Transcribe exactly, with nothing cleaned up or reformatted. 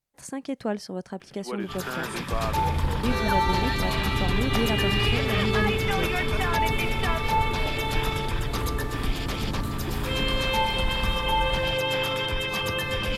cinq étoiles sur votre application de podcast et vous abonner pour être informé dès l'apparition d'un nouvel épisode.